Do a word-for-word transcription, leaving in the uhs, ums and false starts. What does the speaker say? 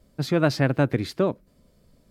sensació de certa tristor.